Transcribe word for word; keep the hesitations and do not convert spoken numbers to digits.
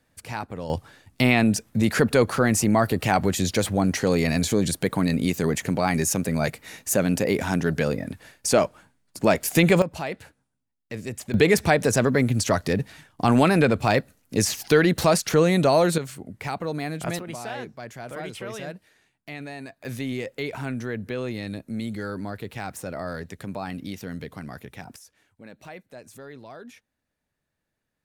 capital and the cryptocurrency market cap, which is just one trillion, and it's really just Bitcoin and Ether, which combined is something like seven to eight hundred billion. So like think of a pipe. It's the biggest pipe that's ever been constructed. On one end of the pipe is thirty plus trillion dollars of capital management that's what he by, said. by TradFi. That's what he said. And then the eight hundred billion meager market caps that are the combined Ether and Bitcoin market caps. When a pipe that's very large